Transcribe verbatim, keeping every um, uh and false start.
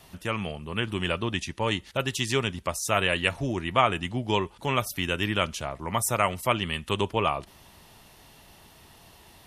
al mondo. Nel duemiladodici poi la decisione di passare a Yahoo, rivale di Google, con la sfida di rilanciarlo, ma sarà un fallimento dopo l'altro.